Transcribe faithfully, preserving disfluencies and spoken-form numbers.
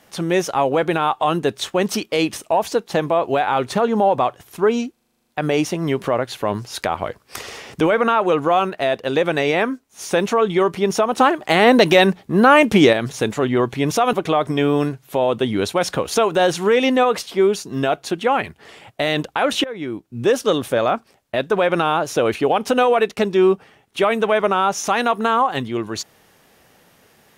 to miss our webinar on the twenty-eighth of September, where I'll tell you more about three amazing new products from SKAARHOJ. The webinar will run at eleven a m Central European Summertime, and again nine p m Central European Summer o'clock noon for the U S West Coast. So there's really no excuse not to join. And I'll show you this little fella at the webinar. So if you want to know what it can do, join the webinar, sign up now, and you'll receive